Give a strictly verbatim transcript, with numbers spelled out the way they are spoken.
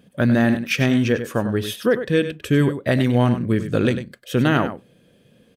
and then change it from restricted to anyone with the link. So now,